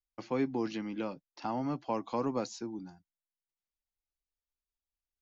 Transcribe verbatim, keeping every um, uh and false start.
طرفای برج میلاد، تمام پارک‌ها رو بسته بودن.